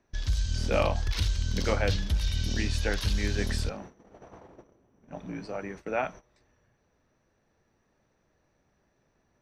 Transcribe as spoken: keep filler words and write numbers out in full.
So I'm gonna go ahead and restart the music so we don't lose audio for that.